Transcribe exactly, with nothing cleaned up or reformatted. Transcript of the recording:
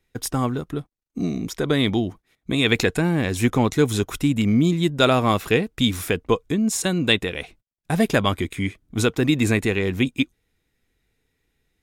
la petite enveloppe, là. Hum, c'était bien beau. Mais avec le temps, ce vieux compte-là vous a coûté des milliers de dollars en frais, puis vous ne faites pas une scène d'intérêt. Avec la banque Q, vous obtenez des intérêts élevés et